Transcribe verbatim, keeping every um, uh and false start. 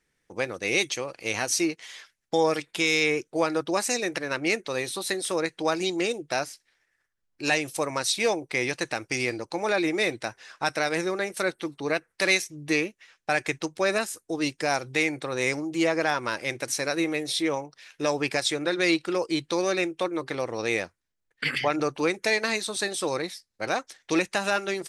Bueno, de hecho, es así porque cuando tú haces el entrenamiento de esos sensores, tú alimentas la información que ellos te están pidiendo. ¿Cómo la alimenta? A través de una infraestructura tres D para que tú puedas ubicar dentro de un diagrama en tercera dimensión la ubicación del vehículo y todo el entorno que lo rodea. Cuando tú entrenas esos sensores, ¿verdad? Tú le estás dando